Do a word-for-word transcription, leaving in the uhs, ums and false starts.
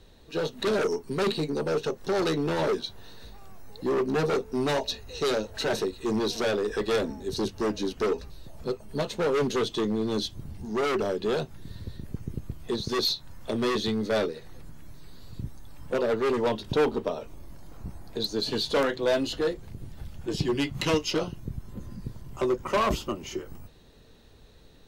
just go, making the most appalling noise. You would never not hear traffic in this valley again if this bridge is built. But much more interesting than this road idea is this amazing valley. What I really want to talk about is this historic landscape, this unique culture, and the craftsmanship